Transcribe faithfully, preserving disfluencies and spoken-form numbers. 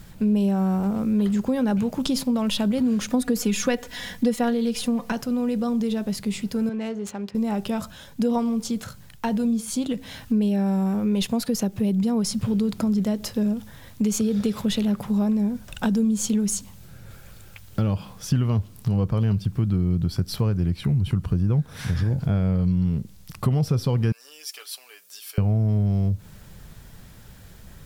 Mais, euh, mais du coup, il y en a beaucoup qui sont dans le Chablais, donc je pense que c'est chouette de faire l'élection à Thonon-les-Bains déjà parce que je suis thononaise et ça me tenait à cœur de rendre mon titre à domicile. Mais, euh, mais je pense que ça peut être bien aussi pour d'autres candidates euh, d'essayer de décrocher la couronne euh, à domicile aussi. Alors, Sylvain, on va parler un petit peu de, de cette soirée d'élection, Monsieur le Président. Bonjour. Euh, comment ça s'organise ? Quels sont les différents